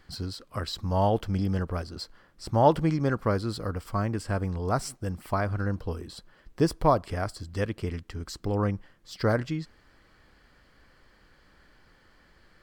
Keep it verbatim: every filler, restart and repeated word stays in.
are small to medium enterprises. Small to medium enterprises are defined as having less than five hundred employees. This podcast is dedicated to exploring strategies